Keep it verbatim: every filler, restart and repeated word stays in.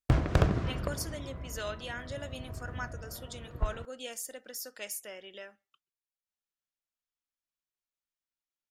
Nel corso degli episodi Angela viene informata dal suo ginecologo di essere pressoché sterile.